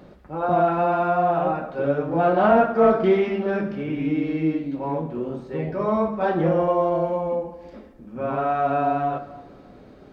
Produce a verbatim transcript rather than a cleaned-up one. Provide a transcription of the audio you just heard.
Ah, te voilà coquine qui trompe tous ses compagnons. Va